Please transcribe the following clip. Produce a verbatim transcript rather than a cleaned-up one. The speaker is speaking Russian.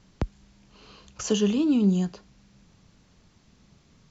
к сожалению нет